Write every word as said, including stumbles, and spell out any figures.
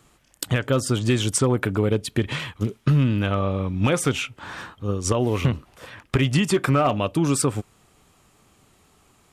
И оказывается, здесь же целый, как говорят теперь, месседж заложен. Придите к нам, от ужасов